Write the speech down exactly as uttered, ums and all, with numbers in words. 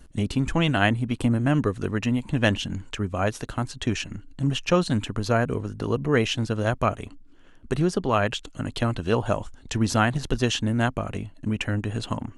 In eighteen twenty-nine, he became a member of the Virginia Convention to revise the Constitution and was chosen to preside over the deliberations of that body, but he was obliged, on account of ill health, to resign his position in that body and return to his home.